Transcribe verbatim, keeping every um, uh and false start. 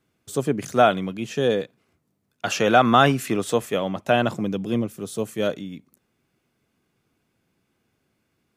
פילוסופיה בכלל, אני מרגיש שהשאלה מהי פילוסופיה, או מתי אנחנו מדברים על פילוסופיה, היא